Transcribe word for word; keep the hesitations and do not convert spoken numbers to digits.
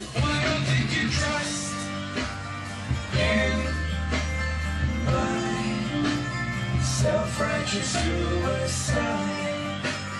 Why don't you trust in my self-righteous suicide?